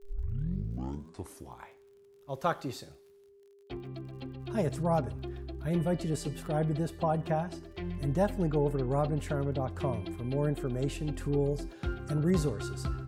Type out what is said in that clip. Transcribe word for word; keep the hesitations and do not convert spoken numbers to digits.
to fly. I'll talk to you soon. Hi, it's Robin. I invite you to subscribe to this podcast and definitely go over to robin sharma dot com for more information, tools, and resources